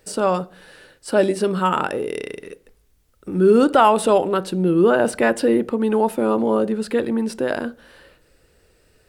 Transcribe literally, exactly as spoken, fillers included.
Så, så jeg ligesom har øh, mødedagsordner til møder, jeg skal til på mine ordførerområder i de forskellige ministerier.